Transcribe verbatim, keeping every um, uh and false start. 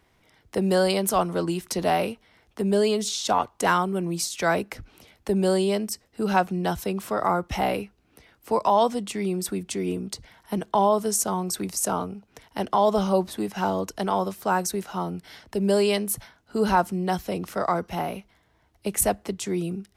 The millions on relief today, the millions shot down when we strike, the millions who have nothing for our pay. For all the dreams we've dreamed, and all the songs we've sung, and all the hopes we've held, and all the flags we've hung, the millions who have nothing for our pay, except the dream